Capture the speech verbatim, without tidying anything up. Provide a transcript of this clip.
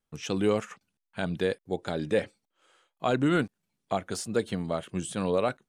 çalıyor hem de vokalde. Albümün arkasında kim var müzisyen olarak?